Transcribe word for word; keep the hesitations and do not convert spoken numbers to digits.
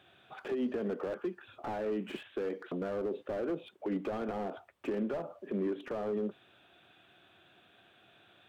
key demographics, age, sex, marital status. We don't ask gender in the Australian